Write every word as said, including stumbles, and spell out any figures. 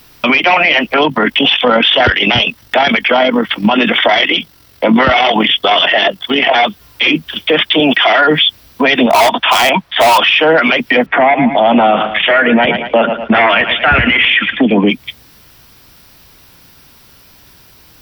We don't need an Uber just for a Saturday night. I'm a driver from Monday to Friday, and we're always well ahead. We have eight to fifteen cars waiting all the time. So sure, it might be a problem on a Saturday night, but no, it's not an issue through the week.